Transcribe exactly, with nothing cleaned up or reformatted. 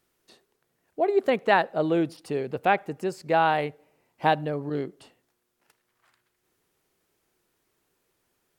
What do you think that alludes to? The fact that this guy had no root.